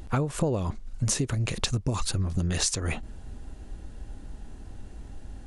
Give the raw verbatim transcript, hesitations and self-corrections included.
I will follow and see if I can get to the bottom of the mystery.